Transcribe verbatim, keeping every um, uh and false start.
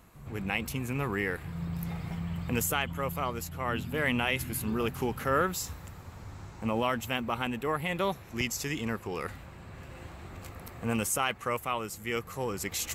with nineteens in the rear. And the side profile of this car is very nice with some really cool curves. And the large vent behind the door handle leads to the intercooler. And then the side profile of this vehicle is extremely